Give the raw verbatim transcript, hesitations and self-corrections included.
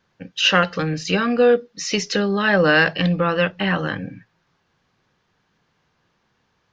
Shartland's younger sister Lila and brother Alan.